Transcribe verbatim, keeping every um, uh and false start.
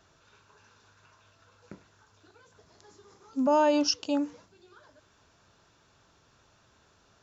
баюшки